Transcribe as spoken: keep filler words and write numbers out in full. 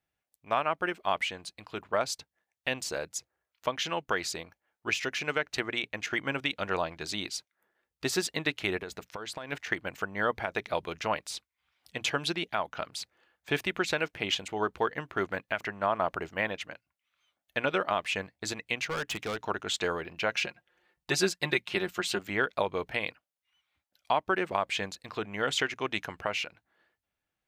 Non-operative options include rest, N SAIDs, functional bracing, restriction of activity, and treatment of the underlying disease. This is indicated as the first line of treatment for neuropathic elbow joints. In terms of the outcomes, fifty percent of patients will report improvement after non-operative management. Another option is an intra-articular corticosteroid injection. This is indicated for severe elbow pain. Operative options include neurosurgical decompression.